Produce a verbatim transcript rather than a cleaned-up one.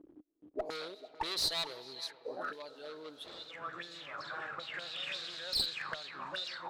बीस साल हो गए। उसके बाद जो है वो